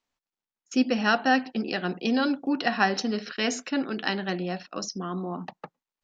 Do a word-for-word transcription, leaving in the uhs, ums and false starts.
Sie beherbergt in ihrem Innern gut erhaltene Fresken und ein Relief aus Marmor.